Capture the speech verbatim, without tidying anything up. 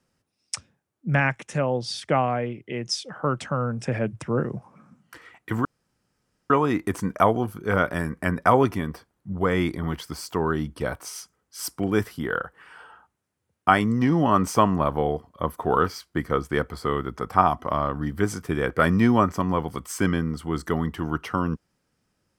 Mac tells Skye it's her turn to head through. It really, it's an, ele- uh, an, an elegant way in which the story gets split here. I knew on some level, of course, because the episode at the top uh, revisited it, but I knew on some level that Simmons was going to return